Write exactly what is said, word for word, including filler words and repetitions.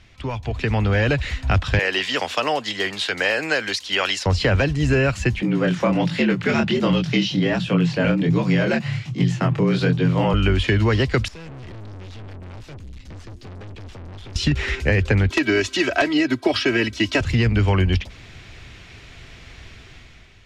Pour Clément Noël. Après les vires en Finlande il y a une semaine, le skieur licencié à Val d'Isère s'est une nouvelle fois montré le plus rapide en Autriche hier sur le slalom de Goriol. Il s'impose devant le Suédois Jakobsen. Est à noter de Steve Amier de Courchevel qui est quatrième devant le